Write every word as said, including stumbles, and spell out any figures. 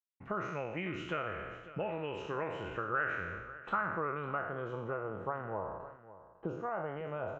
Personal view study. Multiple sclerosis progression. Time for a new mechanism-driven framework. Describing M S.